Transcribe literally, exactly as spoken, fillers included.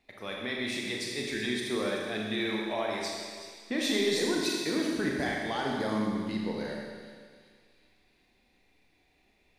Like maybe she gets introduced to a, a new audience. Here she is. It was, it was pretty packed. A lot of young people there.